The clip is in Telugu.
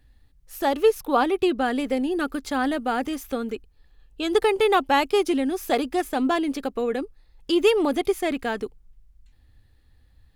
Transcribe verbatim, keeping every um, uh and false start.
సర్వీస్ క్వాలిటీ బాలేదని నాకు చాలా బాధేస్తోంది, ఎందుకంటే నా ప్యాకేజీలను సరిగ్గా సంభాళించకపోవడం ఇదేం మొదటిసారి కాదు.